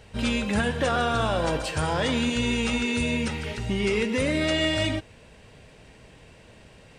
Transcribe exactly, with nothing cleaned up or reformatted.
की घटा छाई ये देख